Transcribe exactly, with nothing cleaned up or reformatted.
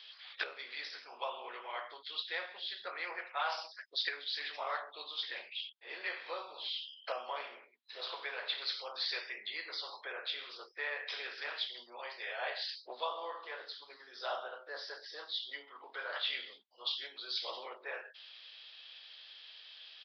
tendo em vista que o valor é o maior de todos os tempos e também o repasse seja o maior de todos os tempos. Elevamos o tamanho das cooperativas que podem ser atendidas, são cooperativas até trezentos milhões de reais. O valor que era disponibilizado era até setecentos mil por cooperativa. Nós vimos esse valor até